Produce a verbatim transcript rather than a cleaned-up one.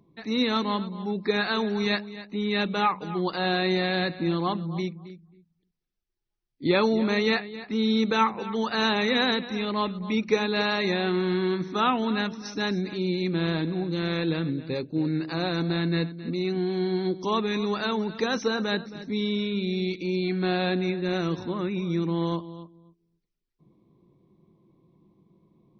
يأتي ربك أو يأتي بعض آيات ربك يوم يأتي بعض آيات ربك لا ينفع نفسا إيمانها لم تكن آمنت من قبل أو كسبت في إيمانها خيرا